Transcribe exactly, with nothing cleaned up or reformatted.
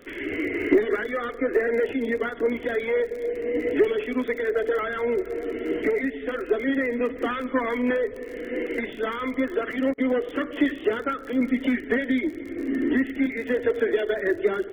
मेरे भाइयों, आपके ज़हन नशीन ये बात होनी चाहिए जो मैं शुरू से कहता चला आया हूँ कि इस सरजमीन हिंदुस्तान को हमने इस्लाम के जखीरों की वो सबसे ज्यादा कीमती चीज दे दी जिसकी इसे सबसे ज्यादा एहतियाज